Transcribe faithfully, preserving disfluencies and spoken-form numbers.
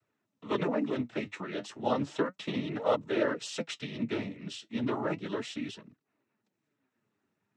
The New England Patriots won thirteen of their sixteen games in the regular season.